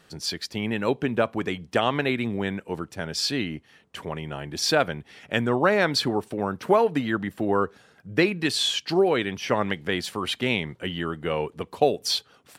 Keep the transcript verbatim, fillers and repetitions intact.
sixteen and opened up with a dominating win over Tennessee, twenty-nine to seven. And the Rams, who were four and twelve the year before, they destroyed in Sean McVay's first game a year ago the Colts,